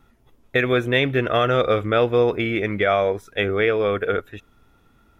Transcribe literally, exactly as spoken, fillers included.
It was named in honour of Melville E. Ingalls, a railroad official.